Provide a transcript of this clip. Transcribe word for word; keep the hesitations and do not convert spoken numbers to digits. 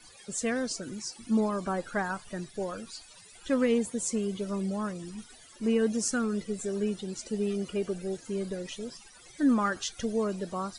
the Saracens, more by craft than force, to raise the siege of Amorium, Leo disowned his allegiance to the incapable Theodosius, and marched toward the Bosphorus.